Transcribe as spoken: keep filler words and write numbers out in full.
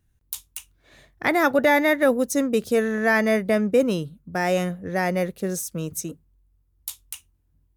Ana gudanar da hutun bikin ranar Dambe ne bayan ranar Kirsimeti.